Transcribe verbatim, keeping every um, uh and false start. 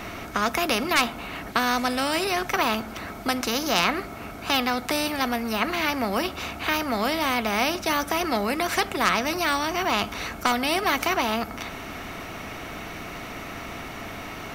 Ở cái điểm này à, mình lưu ý với các bạn, mình chỉ giảm hàng đầu tiên là mình giảm hai mũi, hai mũi là để cho cái mũi nó khít lại với nhau á các bạn. Còn nếu mà các bạn